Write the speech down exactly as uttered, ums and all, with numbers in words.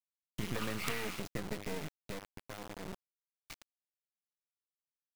simplemente pues, siente que